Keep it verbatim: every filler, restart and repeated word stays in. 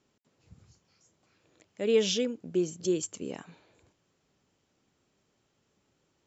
режим бездействия